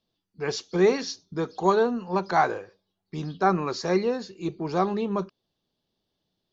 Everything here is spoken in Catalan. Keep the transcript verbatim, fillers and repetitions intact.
Després decoren la cara, pintant les celles i posant-li maquillatge.